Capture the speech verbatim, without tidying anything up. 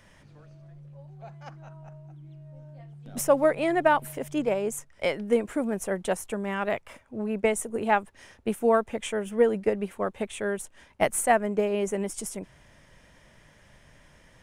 So we're in about fifty days. It, the improvements are just dramatic. We basically have before pictures, really good before pictures at seven days, and it's just